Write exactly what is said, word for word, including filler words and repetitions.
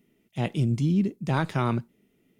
at indeed.com